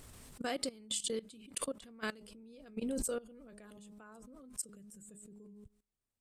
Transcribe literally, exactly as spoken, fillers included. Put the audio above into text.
Weiterhin stellt die hydrothermale Chemie Aminosäuren, organische Basen und Zucker zur Verfügung.